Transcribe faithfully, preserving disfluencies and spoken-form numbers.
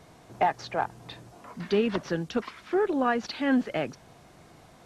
extract. Davidson took fertilized hen's eggs